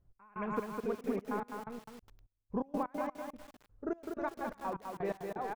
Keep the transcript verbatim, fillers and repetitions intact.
หนังสือมันถูกทางรู้ไหมเรื่องราวข่าวใหญ่ไปแล้ว